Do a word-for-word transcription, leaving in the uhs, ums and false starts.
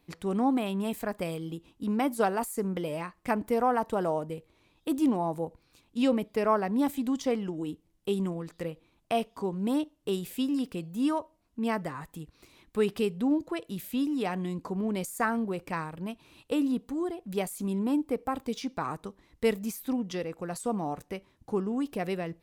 il tuo nome ai miei fratelli, in mezzo all'assemblea canterò la tua lode. E di nuovo, io metterò la mia fiducia in lui. E inoltre, ecco me e i figli che Dio mi ha dati. Poiché dunque i figli hanno in comune sangue e carne, egli pure vi ha similmente partecipato per distruggere con la sua morte colui che aveva il